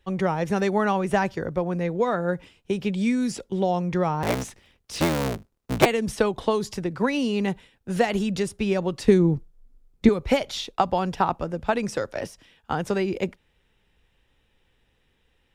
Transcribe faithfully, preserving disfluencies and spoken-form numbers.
long drives. Now, they weren't always accurate, but when they were, he could use long drives to get him so close to the green that he'd just be able to do a pitch up on top of the putting surface. Uh, so they